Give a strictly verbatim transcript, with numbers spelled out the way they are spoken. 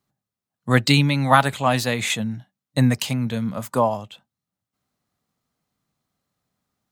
Redeeming radicalization in the kingdom of God.